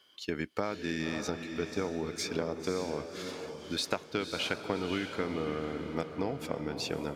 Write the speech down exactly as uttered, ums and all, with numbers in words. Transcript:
qu'il n'y avait pas des incubateurs ou accélérateurs de start-up à chaque coin de rue comme euh, maintenant, enfin même s'il y en a